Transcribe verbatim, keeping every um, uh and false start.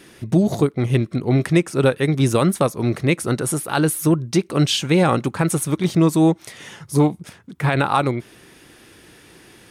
Buchrücken hinten umknickst oder irgendwie sonst was umknickst und es ist alles so dick und schwer und du kannst es wirklich nur so, so, keine Ahnung,